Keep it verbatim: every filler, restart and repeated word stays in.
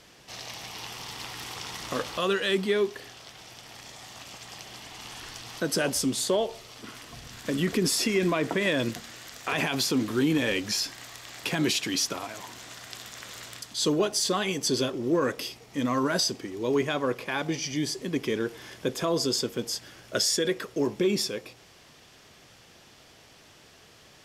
our other egg yolk. Let's add some salt. And you can see in my pan, I have some green eggs, chemistry style. So what science is at work in our recipe? Well, we have our cabbage juice indicator that tells us if it's acidic or basic.